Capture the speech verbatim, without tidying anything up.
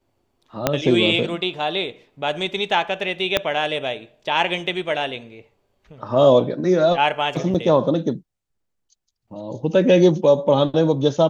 हाँ तली सही हुई बात एक है। रोटी खा ले, बाद में इतनी ताकत रहती है कि पढ़ा ले भाई, चार घंटे भी पढ़ा लेंगे। हाँ और क्या नहीं यार, चार पाँच असल में घंटे क्या होता है ना कि हाँ, होता क्या है कि प- पढ़ाने में अब जैसा